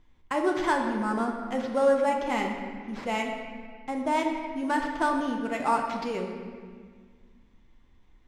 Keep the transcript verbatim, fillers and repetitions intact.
"I will tell you, Mamma, as well as I can," he said, "and then you must tell me what I ought to do."